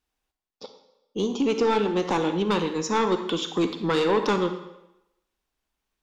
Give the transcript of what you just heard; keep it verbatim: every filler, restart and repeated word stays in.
Individuaalmedal on imeline saavutus, kuid ma ei oodanud